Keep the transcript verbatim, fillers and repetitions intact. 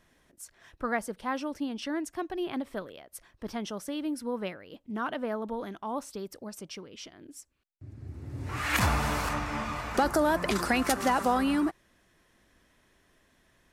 Progressive Casualty Insurance Company and Affiliates. Potential savings will vary. Not available in all states or situations. Buckle up and crank up that volume